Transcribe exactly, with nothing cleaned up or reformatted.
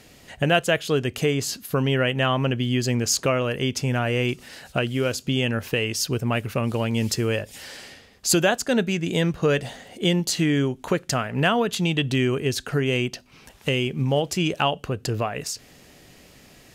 And that's actually the case for me right now. I'm going to be using the Scarlett eighteen i eight uh, U S B interface with a microphone going into it. So that's going to be the input into QuickTime. Now what you need to do is create a multi-output device.